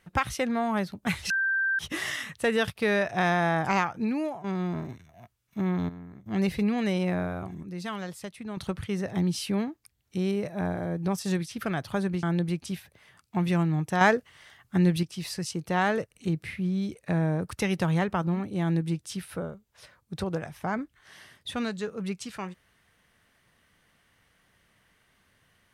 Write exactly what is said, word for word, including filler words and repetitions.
partiellement raison. C'est-à-dire que, euh, alors nous, on, on, en effet, nous, on est euh, déjà, on a le statut d'entreprise à mission et euh, dans ces objectifs, on a trois objectifs. Un objectif environnemental, un objectif sociétal et puis euh, territorial, pardon, et un objectif euh, autour de la femme. Sur notre objectif environnemental,